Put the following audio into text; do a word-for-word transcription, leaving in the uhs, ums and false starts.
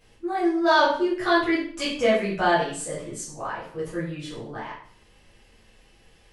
My love, you contradict everybody, said his wife with her usual laugh.